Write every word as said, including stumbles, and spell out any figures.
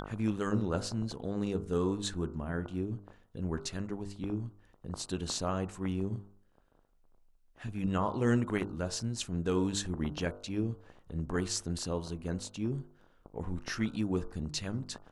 Have you learned lessons only of those who admired you and were tender with you and stood aside for you? Have you not learned great lessons from those who reject you and brace themselves against you, or who treat you with contempt